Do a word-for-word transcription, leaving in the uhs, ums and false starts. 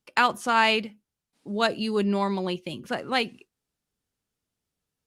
outside what you would normally think. Like, like